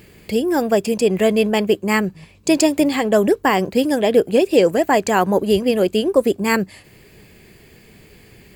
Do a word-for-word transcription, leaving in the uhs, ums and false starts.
Thúy Ngân vào chương trình Running Man Việt Nam. Trên trang tin hàng đầu nước bạn, Thúy Ngân đã được giới thiệu với vai trò một diễn viên nổi tiếng của Việt Nam.